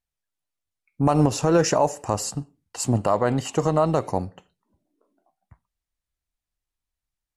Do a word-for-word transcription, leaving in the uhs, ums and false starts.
Man muss höllisch aufpassen, dass man dabei nicht durcheinander kommt.